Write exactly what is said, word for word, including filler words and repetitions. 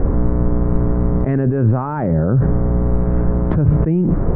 and a desire to think